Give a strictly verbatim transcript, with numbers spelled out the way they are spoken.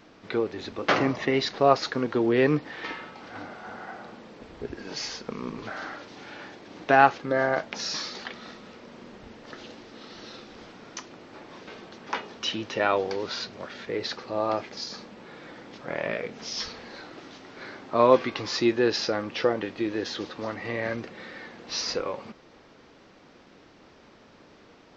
go. There's about ten face cloths going to go in. Uh, there's some bath mats, tea towels, some more face cloths, rags. I hope you can see this. I'm trying to do this with one hand, so